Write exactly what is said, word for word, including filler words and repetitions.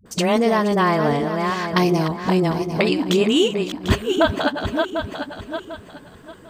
Stranded on an island. I know, I know. Are you giddy?